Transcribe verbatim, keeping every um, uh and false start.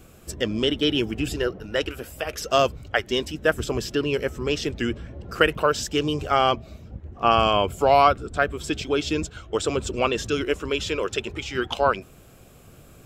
and mitigating and reducing the negative effects of identity theft or someone stealing your information through credit card skimming, um, uh, fraud type of situations, or someone's wanting to steal your information or taking a picture of your car and